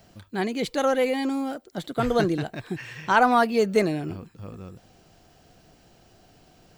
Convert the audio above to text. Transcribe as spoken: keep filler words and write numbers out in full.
ನನಗೆ ಇಷ್ಟರವರೆಗೇನು ಅಷ್ಟು ಕಂಡು ಬಂದಿಲ್ಲ. ಆರಾಮಾಗಿ ಇದ್ದೇನೆ ನಾನು. ಹೌದು ಹೌದು